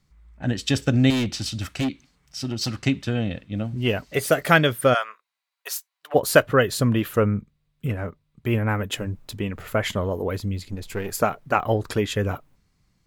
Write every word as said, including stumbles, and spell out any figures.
and it's just the need to sort of keep sort of sort of keep doing it, you know. Yeah, it's that kind of um, it's what separates somebody from, you know, being an amateur and to being a professional. A lot of the ways in the music industry, it's that that old cliche that